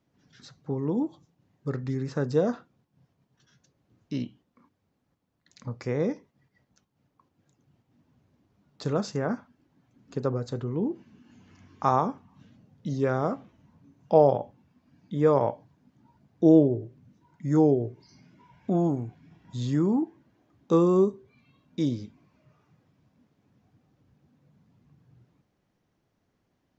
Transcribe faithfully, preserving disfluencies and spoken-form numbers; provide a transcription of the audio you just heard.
sepuluh, berdiri saja, I. Oke. Jelas ya? Kita baca dulu. A, ya, o, yo, o, yo, u, yu, e, i.